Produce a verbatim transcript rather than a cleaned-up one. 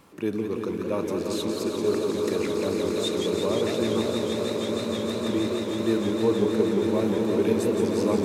Predloga kandidata za sudce Republike Županije Varaždina, Prijedlog odluke o imenovanju Povjerenstva za